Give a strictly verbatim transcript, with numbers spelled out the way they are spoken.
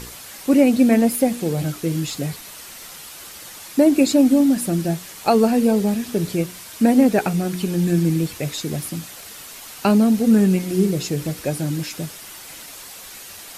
Bu rəngi mənə səhv olaraq vermişlər. Mən qəşəng olmasam da Allaha yalvarırdım ki, mənə də anam kimi möminlik bəxş eləsin. Anam bu möminliyi ilə şöhrət qazanmışdı.